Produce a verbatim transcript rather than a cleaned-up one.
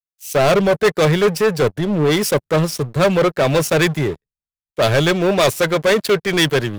Sir ମତେ କହିଲେ ଯେ ଯଦି ମୁଁ ଏଇ ସପ୍ତାହ ସୁଦ୍ଧା ମୋର କାମ ସାରିଦିଏ, ତା'ହେଲେ ମୁଁ ମାସକ ପାଇଁ ଛୁଟି ନେଇପାରିବି!